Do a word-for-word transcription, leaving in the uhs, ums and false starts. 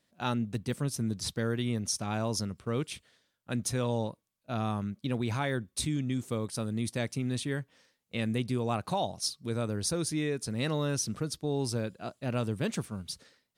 on the difference in the disparity in styles and approach until, um, you know, we hired two new folks on the Newstack team this year, and they do a lot of calls with other associates and analysts and principals at, uh, at other venture firms.